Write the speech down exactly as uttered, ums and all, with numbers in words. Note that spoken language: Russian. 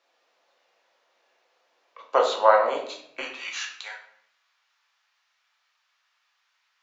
позвонить иришке